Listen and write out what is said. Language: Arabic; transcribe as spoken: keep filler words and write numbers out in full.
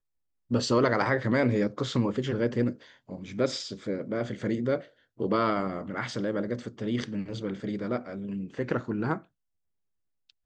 بس اقول لك على حاجه كمان، هي القصه ما وقفتش لغايه هنا. هو مش بس في بقى في الفريق ده وبقى من احسن اللعيبه اللي جت في التاريخ بالنسبه للفريق ده، لا الفكره كلها